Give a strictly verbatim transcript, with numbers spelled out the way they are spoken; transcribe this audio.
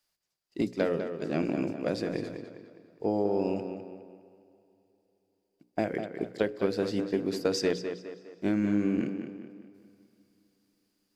Sí, claro, pues ya uno no puede hacer eso. O, a ver, ¿qué otra cosa sí te gusta hacer? Em,